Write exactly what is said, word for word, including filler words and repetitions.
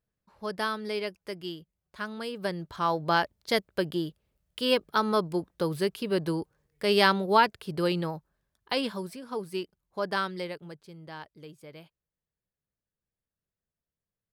ꯍꯣꯗꯥꯝꯂꯩꯔꯛꯇꯒꯤ ꯊꯥꯡꯃꯩꯕꯟ ꯐꯥꯎꯕ ꯆꯠꯄꯒꯤ ꯀꯦꯕ ꯑꯃ ꯕꯨꯛ ꯇꯧꯖꯈꯤꯕꯗꯨ ꯀꯌꯥꯝ ꯋꯥꯠꯈꯤꯗꯣꯏꯅꯣ? ꯑꯩ ꯍꯧꯖꯤꯛ ꯍꯧꯖꯤꯛ ꯍꯣꯗꯥꯝꯂꯩꯔꯛ ꯃꯆꯤꯟꯗ ꯂꯩꯖꯔꯦ꯫